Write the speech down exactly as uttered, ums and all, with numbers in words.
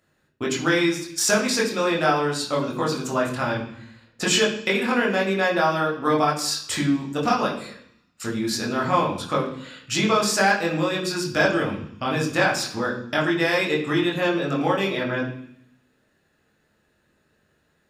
which raised seventy-six million dollars over the course of its lifetime to ship eight hundred ninety-nine dollars robots to the public for use in their homes. Quote, Jibo sat in Williams's bedroom on his desk, where every day it greeted him in the morning and read